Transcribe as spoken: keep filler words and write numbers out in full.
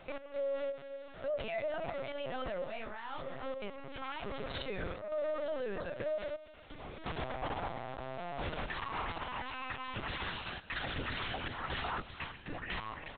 Players don't really know their way around. It's time to choose losers.